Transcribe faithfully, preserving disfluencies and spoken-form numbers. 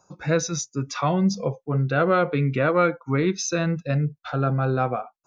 passes the towns of Bundarra, Bingara, Gravesend and Palomalava.